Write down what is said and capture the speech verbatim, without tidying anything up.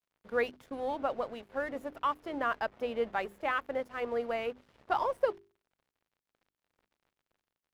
great tool, but what we've heard is it's often not updated by staff in a timely way, but also